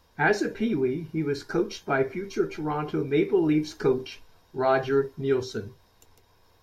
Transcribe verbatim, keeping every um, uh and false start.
As a peewee, he was coached by future Toronto Maple Leafs coach Roger Neilson.